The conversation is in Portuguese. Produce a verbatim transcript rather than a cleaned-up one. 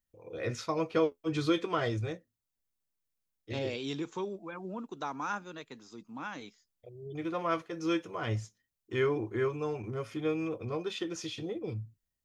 Eles falam que é o dezoito mais, né? É, Ele ele foi o, é o único da Marvel, né, que é dezoito mais. é o único da Marvel que é dezoito mais. Eu, eu não, meu filho, eu não, não deixei ele assistir nenhum.